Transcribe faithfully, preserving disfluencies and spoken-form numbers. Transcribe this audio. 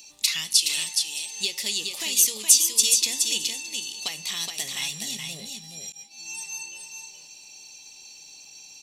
察觉，也可以快速清洁整理，还它本来面目。